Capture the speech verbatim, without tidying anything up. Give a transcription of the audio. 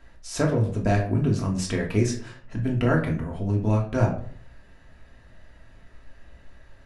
Several of the back windows on the staircase had been darkened or wholly blocked up.